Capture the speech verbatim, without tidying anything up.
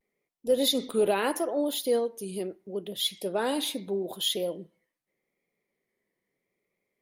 Der is in kurator oansteld dy't him oer de sitewaasje bûge sil.